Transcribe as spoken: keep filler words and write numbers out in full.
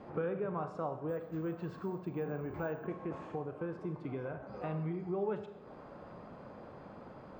Berger and myself, we actually went to school together and we played cricket for the first team together, and we, we always